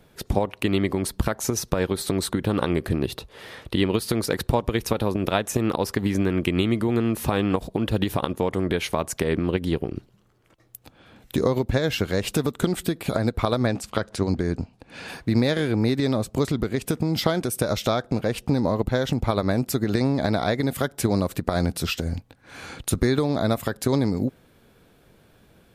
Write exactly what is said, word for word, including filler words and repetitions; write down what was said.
Exportgenehmigungspraxis bei Rüstungsgütern angekündigt. Die im Rüstungsexportbericht zweitausenddreizehn ausgewiesenen Genehmigungen fallen noch unter die Verantwortung der schwarz-gelben Regierung. Die europäische Rechte wird künftig eine Parlamentsfraktion bilden. Wie mehrere Medien aus Brüssel berichteten, scheint es der erstarkten Rechten im Europäischen Parlament zu gelingen, eine eigene Fraktion auf die Beine zu stellen. Zur Bildung einer Fraktion im E U